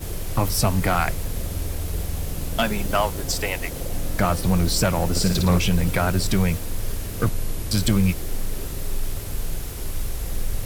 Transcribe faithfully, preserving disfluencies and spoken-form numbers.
of some guy. I mean, notwithstanding. God's the one who set all this into motion, and God is doing, or is doing